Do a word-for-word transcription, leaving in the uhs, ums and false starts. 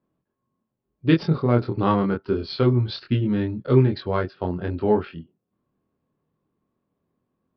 Dit is een geluidsopname met de Solum Streaming Onyx White van Endorphy.